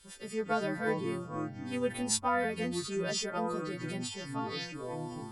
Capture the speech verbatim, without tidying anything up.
If your brother heard you, he would conspire against you as your uncle did against your father.